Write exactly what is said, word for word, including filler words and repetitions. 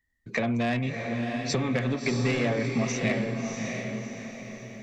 الكلام ده يعني، بس هم بياخدوه بجدية أوي في مصر يعني.